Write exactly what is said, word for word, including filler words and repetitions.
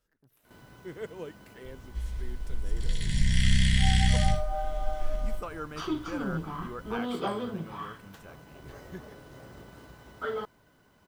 Like cans of stewed tomatoes. You thought you were making dinner, you were actually learning a working technique.